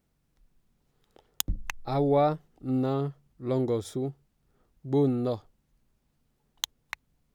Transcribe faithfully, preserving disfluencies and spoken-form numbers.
Awa na longgosu bunno